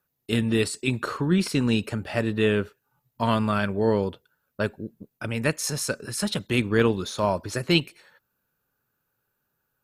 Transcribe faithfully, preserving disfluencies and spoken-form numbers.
in this increasingly competitive online world, like, I mean, that's, just a, that's such a big riddle to solve, because I think